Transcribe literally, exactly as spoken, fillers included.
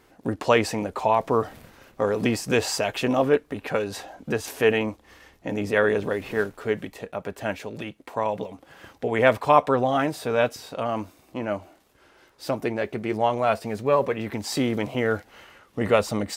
replacing the copper, or at least this section of it, because this fitting and these areas right here could be t a potential leak problem. But we have copper lines, so that's um, you know, something that could be long lasting as well. But you can see even here we got some